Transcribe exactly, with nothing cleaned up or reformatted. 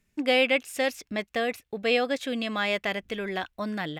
Guided search methods ഉപയോഗശൂന്യമായ തരത്തിലുള്ള ഒന്നല്ല.